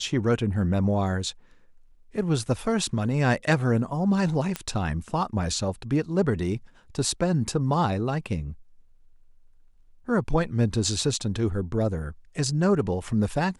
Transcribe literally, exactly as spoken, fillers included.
she wrote in her memoirs, "It was the first money I ever in all my lifetime thought myself to be at liberty to spend to my liking." Her appointment as assistant to her brother is notable from the fact